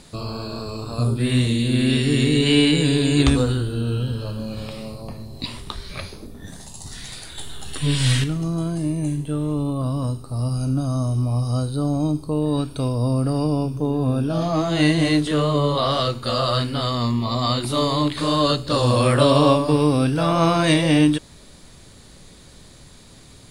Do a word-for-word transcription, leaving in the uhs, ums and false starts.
जो आका नमाज़ों को तोड़ो बुलाएं जो आका नमाज़ों को तोड़ो बुलाएं